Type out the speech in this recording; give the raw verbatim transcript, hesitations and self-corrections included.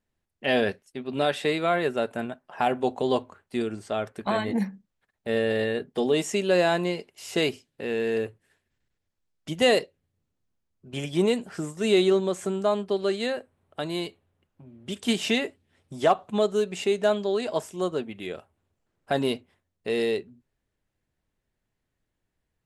Evet. E bunlar şey var ya, zaten her bokolog diyoruz artık hani. Aynen. E, dolayısıyla yani şey e, bir de bilginin hızlı yayılmasından dolayı hani bir kişi yapmadığı bir şeyden dolayı asılabiliyor. Hani e,